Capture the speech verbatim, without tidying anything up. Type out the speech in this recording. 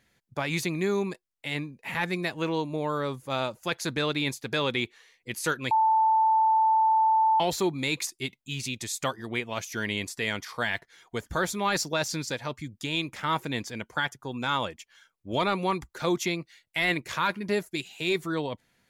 by using Noom and having that little more of uh, flexibility and stability, it certainly also makes it easy to start your weight loss journey and stay on track with personalized lessons that help you gain confidence and a practical knowledge, one-on-one coaching, and cognitive behavioral